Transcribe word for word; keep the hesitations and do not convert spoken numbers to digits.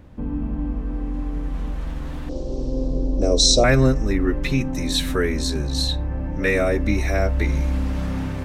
Now silently repeat these phrases. May I be happy.